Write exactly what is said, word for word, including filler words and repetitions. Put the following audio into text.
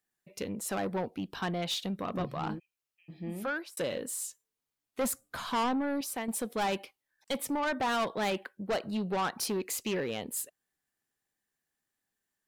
and so I won't be punished and blah, blah, mm-hmm. blah. Mm-hmm. Versus this calmer sense of like, it's more about like what you want to experience.